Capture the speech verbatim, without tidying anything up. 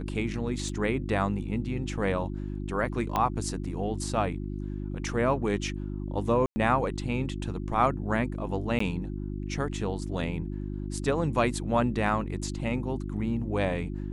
occasionally strayed down the Indian Trail directly opposite the old site, a trail which, although now attained to the proud rank of a lane, Churchill's Lane, still invites one down its tangled green way